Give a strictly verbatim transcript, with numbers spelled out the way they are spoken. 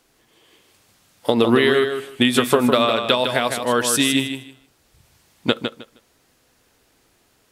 On the, On rear, the rear, these are from, from uh, Dollhouse R C. No, no, no.